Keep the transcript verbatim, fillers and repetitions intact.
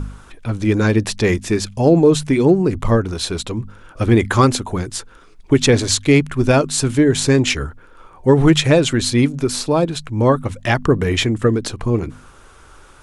of the United States is almost the only part of the system of any consequence which has escaped without severe censure, or which has received the slightest mark of approbation from its opponent.